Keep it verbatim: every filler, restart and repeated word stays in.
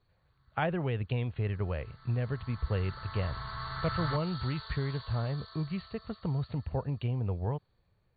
Either way, the game faded away, never to be played again. But for one brief period of time, Oogie Stick was the most important game in the world.